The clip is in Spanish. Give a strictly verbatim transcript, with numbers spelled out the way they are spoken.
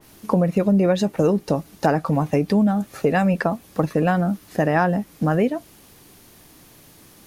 Comerció con diversos productos, tales como aceitunas, cerámica, porcelana, cereales, madera.